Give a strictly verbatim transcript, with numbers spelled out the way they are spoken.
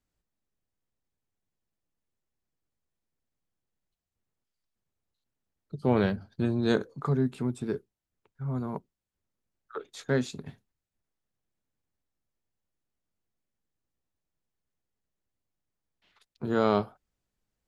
そうね。全然軽い気持ちで。あの、近いしね。いやー、